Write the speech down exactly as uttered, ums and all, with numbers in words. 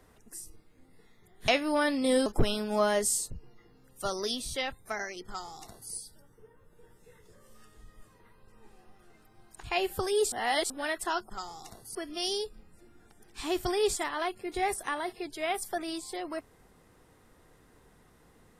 Everyone knew the queen was Felicia Furry Paws. Hey Felicia, wanna talk Paws with me? Hey Felicia, I like your dress. I like your dress, Felicia. We're